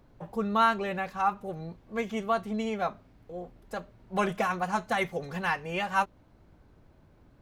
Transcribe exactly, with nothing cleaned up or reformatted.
ขอบคุณมากเลยนะครับผมไม่คิดว่าที่นี่แบบโอ้จะบริการประทับใจผมขนาดนี้ครับ